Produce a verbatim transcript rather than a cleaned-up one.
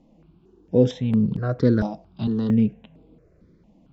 Osim, Nutella, and Laneige.